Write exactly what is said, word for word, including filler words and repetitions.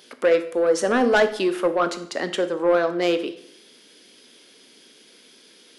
brave boys, and I like you for wanting to enter the Royal Navy.